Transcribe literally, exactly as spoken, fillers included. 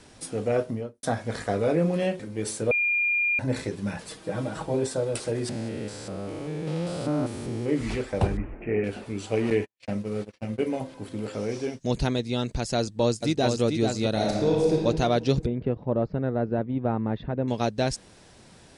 و بعد میاد صحنه خبرمونه به اصطلاح صحنه خدمت که هم اخبار سراسری ویژه خبری که روزهای شنبه و دوشنبه ما گفتگو خبری داریم. معتمدیان پس از بازدید از, از رادیو زیارت با توجه به اینکه خراسان رضوی و مشهد مقدس